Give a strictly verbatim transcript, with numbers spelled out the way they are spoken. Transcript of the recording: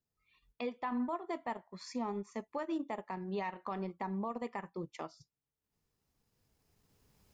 El tambor de percusión se puede intercambiar con el tambor de cartuchos.